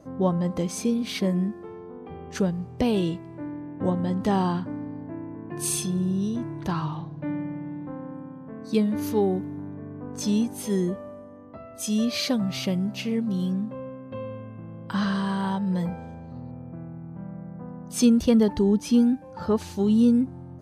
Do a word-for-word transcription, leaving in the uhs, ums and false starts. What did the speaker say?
我们的心神，准备我们的祈祷。因父及子及圣神之名，阿们。今天的读经和福音